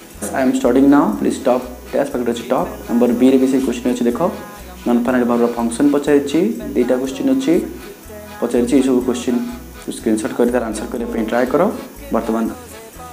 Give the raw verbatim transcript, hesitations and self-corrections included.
I am starting now. Please stop. Test packet अच्छी top. Number B रे भी से question अच्छी देखो. Non-finite verb function पचारिची. दीटा question अच्छी. पचारिची ये सब question screenshot करी तार answer करे पे try करो. वर्तमान